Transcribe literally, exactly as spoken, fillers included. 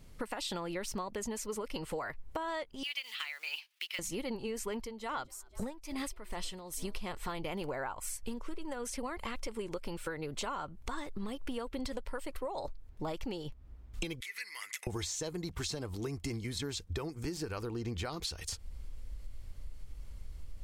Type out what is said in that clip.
Professional your small business was looking for. But you didn't hire me because you didn't use LinkedIn Jobs. LinkedIn has professionals you can't find anywhere else, including those who aren't actively looking for a new job, but might be open to the perfect role, like me. In a given month, over seventy percent of LinkedIn users don't visit other leading job sites.